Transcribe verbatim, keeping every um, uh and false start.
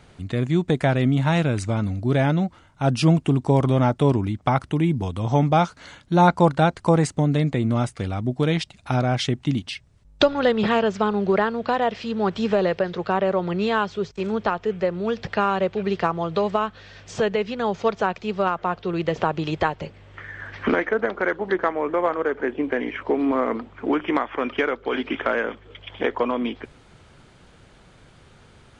Interviu pe care Mihai Răzvan Ungureanu, adjunctul coordonatorului pactului Bodo Hombach, l-a acordat corespondentei noastre la București, Ara Șeptilici. Domnule Mihai Răzvan Ungureanu, care ar fi motivele pentru care România a susținut atât de mult ca Republica Moldova să devină o forță activă a Pactului de Stabilitate? Noi credem că Republica Moldova nu reprezintă nici-cum ultima frontieră politică economică